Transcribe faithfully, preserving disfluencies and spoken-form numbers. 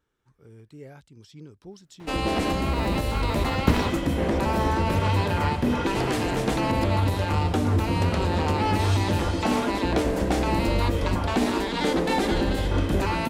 Øh, det er, de må sige noget positivt.